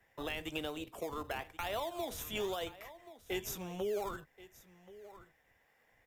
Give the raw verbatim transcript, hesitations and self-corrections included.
landing an elite quarterback. I almost feel like it's more